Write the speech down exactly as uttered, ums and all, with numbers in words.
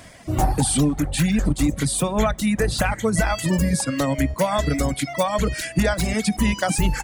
Eu sou do tipo de pessoa que deixa a coisa fluir. Cê não me cobra, não te cobro, e a gente fica assim.